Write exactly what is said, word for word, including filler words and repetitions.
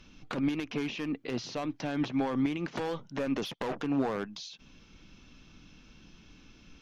Communication is sometimes more meaningful than the spoken words.